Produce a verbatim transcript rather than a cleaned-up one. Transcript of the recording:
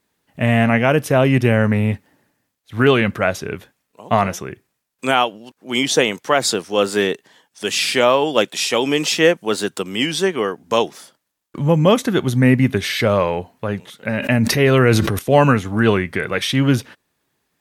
And I got to tell you, Jeremy, it's really impressive, okay. honestly. Now, when you say impressive, was it the show, like the showmanship? Was it the music or both? Well, most of it was maybe the show. Like, and, and Taylor as a performer is really good. Like, she was